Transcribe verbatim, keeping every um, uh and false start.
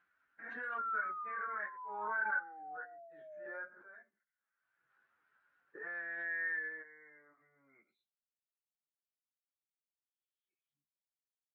Quiero sentirme joven a mis veintisiete. Eh,